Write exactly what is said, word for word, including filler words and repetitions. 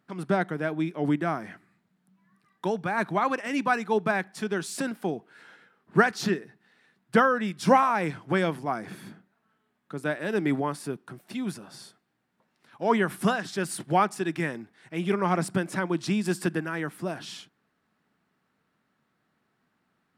comes back or that we or we die. Go back. Why would anybody go back to their sinful, wretched, dirty, dry way of life? Because that enemy wants to confuse us. Or your flesh just wants it again, and you don't know how to spend time with Jesus to deny your flesh.